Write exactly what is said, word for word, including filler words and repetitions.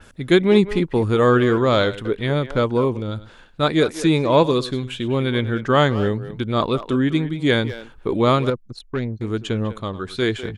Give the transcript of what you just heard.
A good many people had already arrived, but Anna Pavlovna, not yet seeing all those whom she wanted in her drawing-room, did not let the reading begin, but wound up the springs of a general conversation.